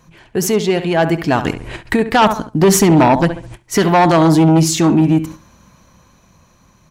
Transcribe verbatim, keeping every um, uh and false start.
Le C G R I a déclaré que quatre de ses membres servant dans une mission militaire